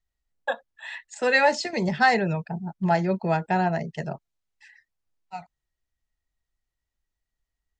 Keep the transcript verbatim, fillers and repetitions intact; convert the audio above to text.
それは趣味に入るのかな。まあよくわからないけど。